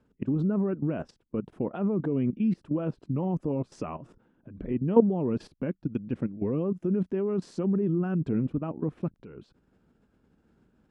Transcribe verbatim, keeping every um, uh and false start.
It was never at rest, but forever going east, west, north, or south, and paid no more respect to the different worlds than if they were so many lanterns without reflectors.